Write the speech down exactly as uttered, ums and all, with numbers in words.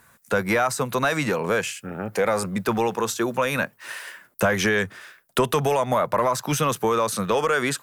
tak ja som to nevidel, vieš. Uh-huh. Teraz by to bolo proste úplne iné. Takže toto bola moja prvá skúsenosť, povedal som, dobre, vyskúšam